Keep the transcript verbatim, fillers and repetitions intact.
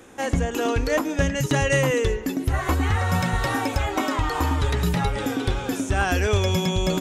Salon nebi bene sare. Salo.